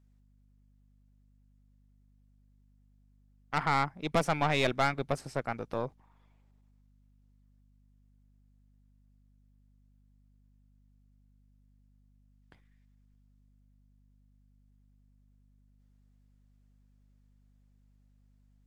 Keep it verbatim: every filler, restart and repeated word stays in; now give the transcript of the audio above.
Ajá, y pasamos ahí al banco y paso sacando todo.